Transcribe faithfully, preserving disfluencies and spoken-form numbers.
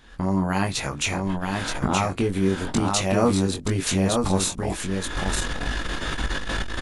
Alright, Ojo, alright, I'll give you the details as briefly as possible.